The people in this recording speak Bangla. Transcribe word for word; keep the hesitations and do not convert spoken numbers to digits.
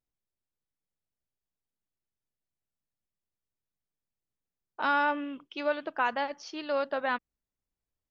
আম কি বলতো, কাদা ছিল তবে